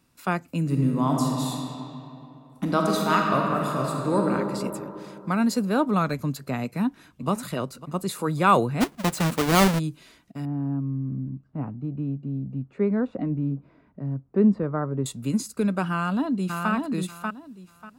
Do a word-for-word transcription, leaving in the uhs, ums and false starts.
vaak in de nuances. En dat is vaak ook waar de grootste doorbraken zitten. Maar dan is het wel belangrijk om te kijken, wat geldt, wat is voor jou, hè? Wat zijn voor jou die, um, ja, die, die, die, die triggers en die uh, punten waar we dus winst kunnen behalen, die vaak dus vaak, die vaak